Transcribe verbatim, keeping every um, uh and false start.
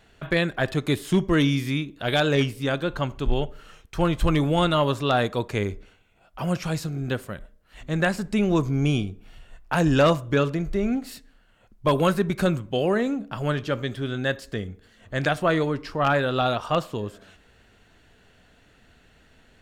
I took it super easy. I got lazy. I got comfortable. twenty twenty-one, I was like, okay, I want to try something different. And that's the thing with me. I love building things, but once it becomes boring, I want to jump into the next thing. And that's why I always tried a lot of hustles.